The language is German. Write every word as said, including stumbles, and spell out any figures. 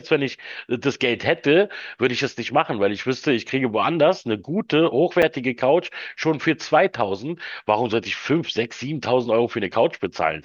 wenn ich das Geld hätte, würde ich es nicht machen, weil ich wüsste, ich kriege woanders eine gute, hochwertige Couch schon für zweitausend. Warum sollte ich fünf, sechs, siebentausend Euro für eine Couch bezahlen?